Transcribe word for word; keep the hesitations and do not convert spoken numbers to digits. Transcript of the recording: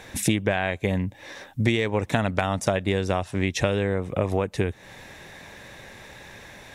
feedback and be able to kind of bounce ideas off of each other of, of what to